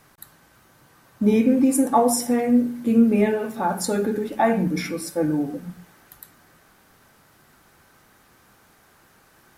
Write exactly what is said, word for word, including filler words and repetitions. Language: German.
Neben diesen Ausfällen gingen mehrere Fahrzeuge durch Eigenbeschuss verloren.